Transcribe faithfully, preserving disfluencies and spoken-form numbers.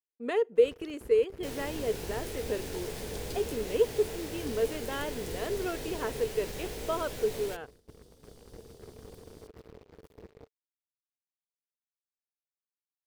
میں بیکری سے غذائی اجزاء سے بھرپور ایک نئی قسم کی مزیدار نرم روٹی حاصل کر کے بہت خوش ہوا۔